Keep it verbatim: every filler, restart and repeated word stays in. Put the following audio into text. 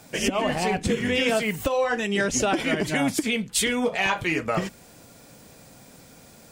So happy to be a seem, thorn in your side right now. You do seem too happy about it.